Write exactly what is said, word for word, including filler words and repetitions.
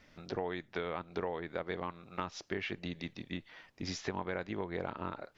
Android, Android aveva una specie di, di, di, di sistema operativo che era